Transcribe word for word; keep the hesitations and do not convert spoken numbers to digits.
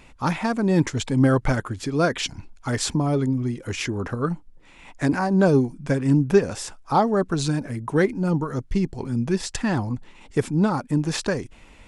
"I have an interest in Mayor Packard's election," I smilingly assured her, "and I know that in this I represent a great number of people in this town, if not in the state."